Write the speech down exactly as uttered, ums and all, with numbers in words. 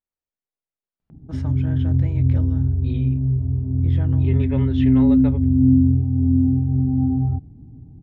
Já, já tem aquela. E, e, já não... e a nível nacional acaba